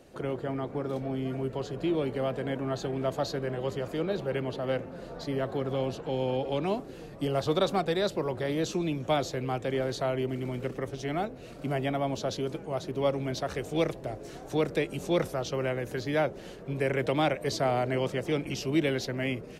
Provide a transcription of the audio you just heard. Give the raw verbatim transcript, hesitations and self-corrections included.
Creo que hay un acuerdo muy, muy positivo y que va a tener una segunda fase de negociaciones. Veremos a ver si de acuerdos o, o no. Y en las otras materias, por lo que hay es un impasse en materia de salario mínimo interprofesional, y mañana vamos a, a situar un mensaje fuerte, fuerte y fuerza sobre la necesidad de retomar esa negociación y subir el S M I.